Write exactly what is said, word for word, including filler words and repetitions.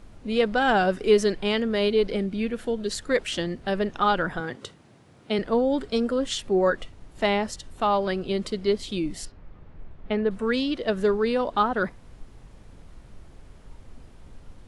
The above is an animated and beautiful description of an otter hunt, an old English sport fast falling into disuse, and the breed of the real otter